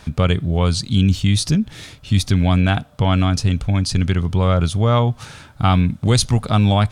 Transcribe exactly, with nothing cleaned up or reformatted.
but it was in Houston. Houston won that by nineteen points in a bit of a blowout as well. Um, Westbrook, unlike